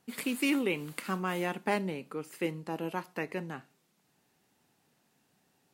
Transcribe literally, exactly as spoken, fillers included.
I chi ddilyn camau arbennig wrth fynd ar yr adeg yna?